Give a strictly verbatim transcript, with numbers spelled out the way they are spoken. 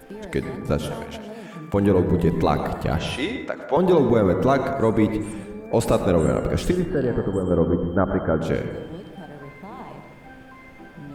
keď začneme. V pondelok bude tlak ťažší, tak v pondelok budeme tlak robiť, ostatné robíme napríklad štyri série, ako to budeme robiť, napríklad, že